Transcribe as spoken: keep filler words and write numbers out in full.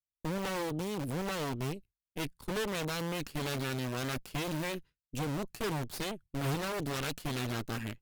ऊला ओबी वूला ओबी एक खुले मैदान में खेला जाने वाला खेल है जो मुख्य रूप से महिलाओं द्वारा खेला जाता है।